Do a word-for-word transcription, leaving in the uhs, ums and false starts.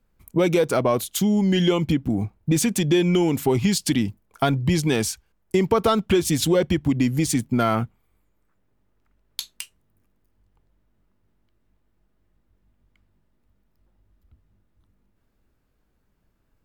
wey get about two million people. The city dey known for history and business. Important places where people dey visit na